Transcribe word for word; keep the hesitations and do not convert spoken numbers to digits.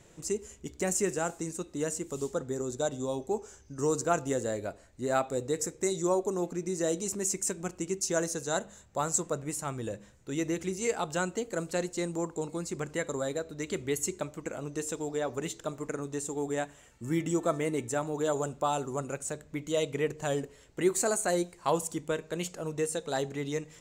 से इक्यासी हज़ार तीन सौ तिरासी पदों पर बेरोजगार युवाओं को रोजगार दिया जाएगा। ये आप देख सकते हैं, युवाओं को नौकरी दी जाएगी। इसमें शिक्षक भर्ती के छियालीस हज़ार पाँच सौ पद भी शामिल है। तो ये देख लीजिए। आप जानते हैं कर्मचारी चयन बोर्ड कौन कौन सी भर्तियां करवाएगा। तो देखिए, बेसिक कंप्यूटर अनुदेशक हो गया, वरिष्ठ कंप्यूटर अनुदेशक हो गया, वीडियो का मेन एग्जाम हो गया, वनपाल, वन रक्षक, पीटीआई ग्रेड थर्ड, प्रयोगशाला सहायक, हाउस कीपर, कनिष्ठ अनुदेशक, लाइब्रेरियन,